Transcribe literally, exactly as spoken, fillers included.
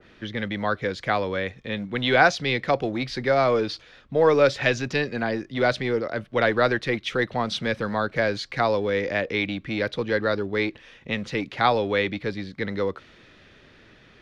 there's going to be Marquez Callaway. And when you asked me a couple weeks ago, I was more or less hesitant. And I, you asked me, would, would I rather take Traquan Smith or Marquez Callaway at A D P? I told you I'd rather wait and take Callaway because he's going to go